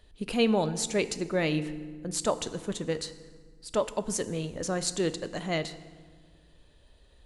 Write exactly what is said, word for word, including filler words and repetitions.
He came on straight to the grave, and stopped at the foot of it, stopped opposite me as I stood at the head.